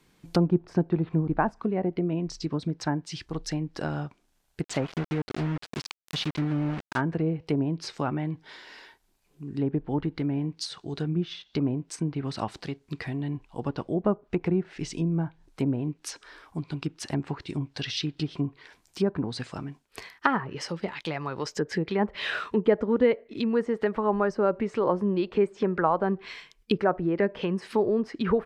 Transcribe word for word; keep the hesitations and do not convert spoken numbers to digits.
Dann gibt es natürlich nur die vaskuläre Demenz, die was mit zwanzig Prozent äh, bezeichnet wird, und es gibt verschiedene andere Demenzformen, Lewy-Body-Demenz oder Mischdemenzen, die was auftreten können. Aber der Oberbegriff ist immer Demenz, und dann gibt es einfach die unterschiedlichen Diagnoseformen. Ah, jetzt habe ich auch gleich mal was dazu gelernt. Und Gertrude, ich muss jetzt einfach einmal so ein bisschen aus dem Nähkästchen plaudern. Ich glaube, jeder kennt es von uns. Ich hoffe,